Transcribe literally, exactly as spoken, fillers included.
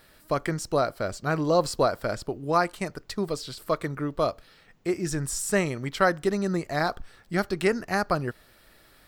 fucking Splatfest. And I love Splatfest, but why can't the two of us just fucking group up? It is insane. We tried getting in the app. You have to get an app on your